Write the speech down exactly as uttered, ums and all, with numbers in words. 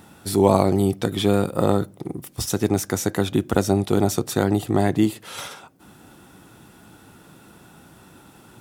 vizuální, takže v podstatě dneska se každý prezentuje na sociálních médiích.